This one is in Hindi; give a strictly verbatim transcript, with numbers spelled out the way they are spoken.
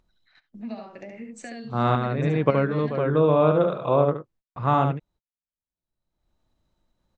बाप रे, चल हाँ, मेरे नहीं से नहीं, पढ़ लो पढ़ लो, और और हाँ,